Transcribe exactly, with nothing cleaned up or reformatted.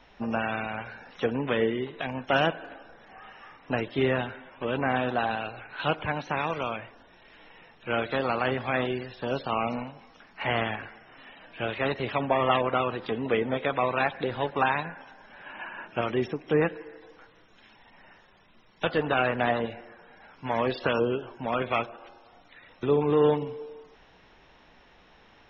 là chuẩn bị ăn Tết này kia. Bữa nay là hết tháng sáu rồi, rồi cái là lay hoay sửa soạn hè, rồi cái thì không bao lâu đâu thì chuẩn bị mấy cái bao rác đi hốt lá, rồi đi xúc tuyết. Ở trên đời này, mọi sự, mọi vật luôn luôn